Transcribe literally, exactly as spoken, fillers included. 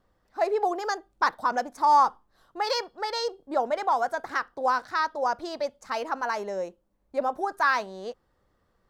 เฮ้ยพี่บุ๊กนี่มันปัดความรับผิดชอบไม่ได้ไม่ได้หยกไม่ได้บอกว่าจะหักตัวค่าตัวพี่ไปใช้ทำอะไรเลยอย่ามาพูดจาอย่างนี้